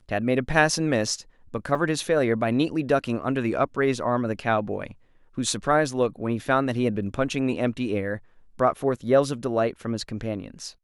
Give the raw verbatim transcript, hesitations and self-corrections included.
Tad made a pass and missed, but covered his failure by neatly ducking under the upraised arm of the cowboy, whose surprised look when he found that he had been punching the empty air brought forth yells of delight from his companions.